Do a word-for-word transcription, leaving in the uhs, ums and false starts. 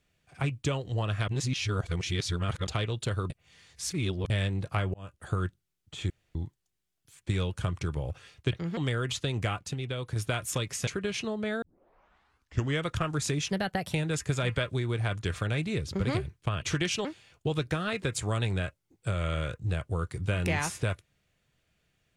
I don't want to have Nisi sure that she is entitled to her seal, and I want her to feel comfortable. The mm-hmm. marriage thing got to me, though, because that's like traditional marriage. Can we have a conversation about that, Candace? Because I bet we would have different ideas. But mm-hmm. again, fine. Traditional. Mm-hmm. Well, the guy that's running that uh, network then Gaff. stepped.